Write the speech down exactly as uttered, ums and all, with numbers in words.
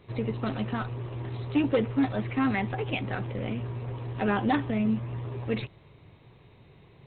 Stupid, pointless, com stupid, pointless comments. I can't talk today about nothing, which